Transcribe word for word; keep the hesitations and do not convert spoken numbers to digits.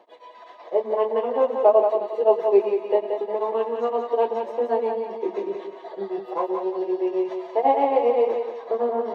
And I never felt so big that no one knows what I'm saying to be. And finally, hey,